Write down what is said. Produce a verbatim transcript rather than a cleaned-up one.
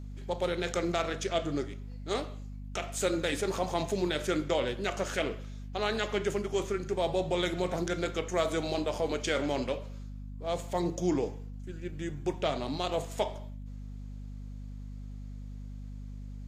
ba pare nekk ndar ci àdduna gi ah kat seen ndey seen xam-xam fu mu nekk seen doole ñàkk a xel xanaa ñàkk a jëfandikoo Serigne Touba boobu ba léegi moo tax ngeen nekk troisième monde xaw ma tiers monde waa fankulo fii di buttaana motherfuck